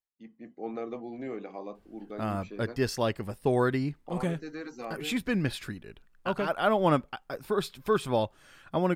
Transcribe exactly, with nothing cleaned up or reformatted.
İp ip onlarda bulunuyor öyle halat, urgan gibi uh, şeyler. A dislike of authority. Okay. Ederiz abi. She's been mistreated. Okay. I, I don't want to. First, first of all, I want